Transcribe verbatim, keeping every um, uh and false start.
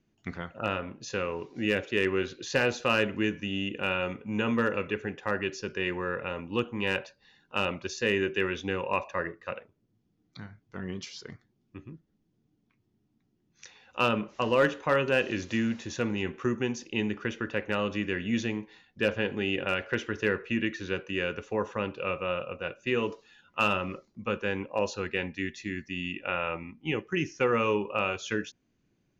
Okay. Um, so the F D A was satisfied with the um, number of different targets that they were um, looking at um, to say that there was no off-target cutting. Uh, very interesting. Mm-hmm. Um, a large part of that is due to some of the improvements in the CRISPR technology they're using. Definitely, uh, CRISPR Therapeutics is at the uh, the forefront of uh, of that field. Um, but then also again due to the um, you know pretty thorough uh, search